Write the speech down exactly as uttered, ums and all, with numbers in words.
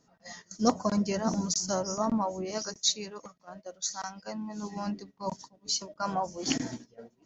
no kongera umusaruro w'amabuye y'agaciro u Rwanda rusanganywe n'ubundi bwoko bushya bw'amabuye